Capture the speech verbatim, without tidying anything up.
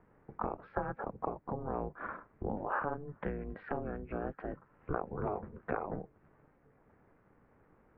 角沙頭角公路禾坑段收養咗一隻流浪狗。